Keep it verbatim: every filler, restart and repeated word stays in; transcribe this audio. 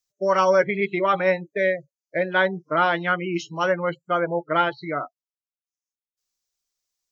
forado definitivamente en la entraña misma de nuestra democracia.